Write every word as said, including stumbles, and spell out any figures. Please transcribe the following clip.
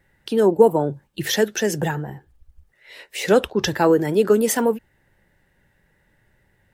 Kinął głową i wszedł przez bramę. W środku czekały na niego niesamowite